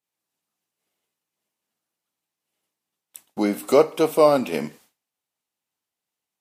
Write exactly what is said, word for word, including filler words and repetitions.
We've got to find him.